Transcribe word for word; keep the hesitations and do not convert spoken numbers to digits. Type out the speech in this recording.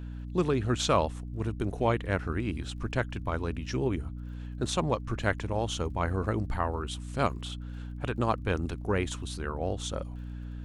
Lily herself would have been quite at her ease, protected by Lady Julia, and somewhat protected also by her own powers of fence, had it not been that Grace was there also.